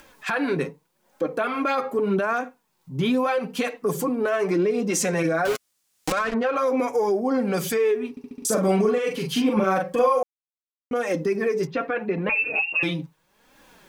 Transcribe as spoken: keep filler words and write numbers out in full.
hande to Tambacounda diwan keɗɗo funnaange leydi Sénégal ma nyalawma o wulno feewi sabu nguleki kima to no e degreji capanɗe nayi